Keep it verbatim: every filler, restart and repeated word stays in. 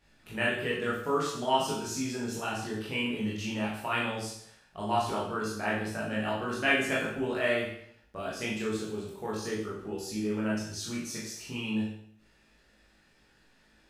Connecticut, their first loss of the season this last year came in the G NAC Finals, a loss to Albertus Magnus. That meant Albertus Magnus got the Pool A, but Saint Joseph was, of course, safe for Pool C. They went on to the Sweet sixteen.